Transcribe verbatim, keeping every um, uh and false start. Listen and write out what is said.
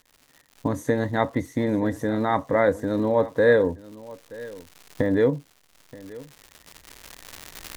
Uma cena na piscina, uma cena na praia, cena no hotel, entendeu?